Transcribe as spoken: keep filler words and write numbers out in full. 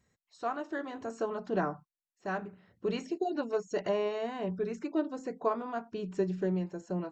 Só na fermentação natural, sabe? Por isso que quando você é, por isso que quando você come uma pizza de fermentação